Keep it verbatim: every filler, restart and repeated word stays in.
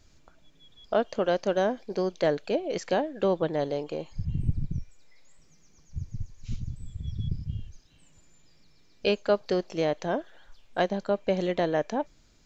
और थोड़ा थोड़ा दूध डाल के इसका डो बना लेंगे। एक कप दूध लिया था, आधा कप पहले डाला था,